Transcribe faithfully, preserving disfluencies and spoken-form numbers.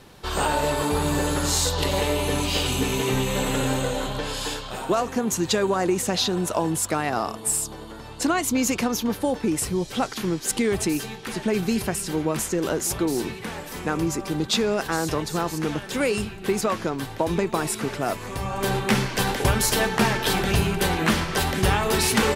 Welcome to the Jo Whiley Sessions on Sky Arts. Tonight's music comes from a four-piece who were plucked from obscurity to play V Festival while still at school. Now musically mature and on to album number three, please welcome Bombay Bicycle Club. One step back, you leave it. Now it's